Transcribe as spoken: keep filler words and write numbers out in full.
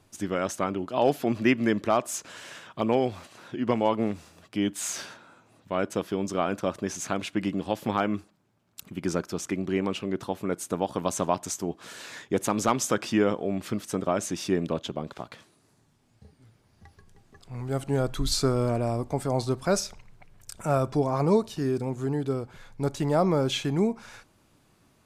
Positiver erster Eindruck auf und neben dem Platz. Arnaud, übermorgen geht's weiter für unsere Eintracht. Nächstes Heimspiel gegen Hoffenheim. Wie gesagt, du hast gegen Bremen schon getroffen letzte Woche. Was erwartest du jetzt am Samstag hier um fünfzehn Uhr dreißig hier im Deutsche Bank Park? Bienvenue à tous à la conférence de presse pour Arnaud, qui est donc venu de Nottingham chez nous.